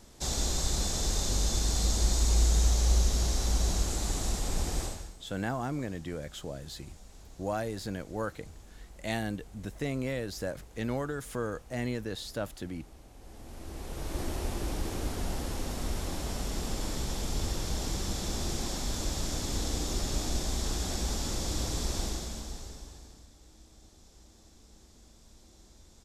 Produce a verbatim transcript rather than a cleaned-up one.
So now I'm going to do X, Y, Z. Why isn't it working? And the thing is that in order for any of this stuff to be